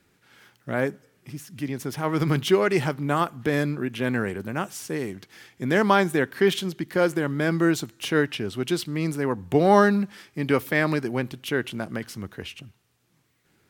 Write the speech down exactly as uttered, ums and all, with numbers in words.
right? He's, Gideon says, however, the majority have not been regenerated. They're not saved. In their minds, they're Christians because they're members of churches, which just means they were born into a family that went to church, and that makes them a Christian.